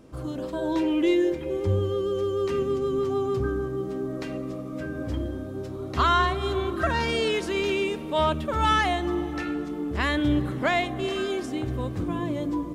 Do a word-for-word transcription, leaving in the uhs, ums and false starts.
Could hold you. I'm crazy for trying and crazy for crying.